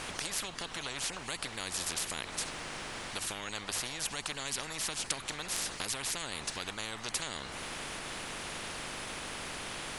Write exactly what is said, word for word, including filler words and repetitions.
The peaceful population recognizes this fact. The foreign embassies recognize only such documents as are signed by the mayor of the town.